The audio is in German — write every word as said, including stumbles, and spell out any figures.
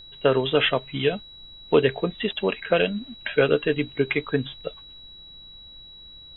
Schwester Rosa Schapire wurde Kunsthistorikerin und förderte die Brücke Künstler.